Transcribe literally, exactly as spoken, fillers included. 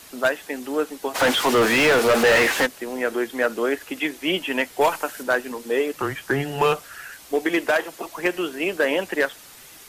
Cidade tem duas importantes rodovias, a B R cento e um e a duzentos e sessenta e dois, que divide, né, corta a cidade no meio, então a gente tem uma mobilidade um pouco reduzida entre as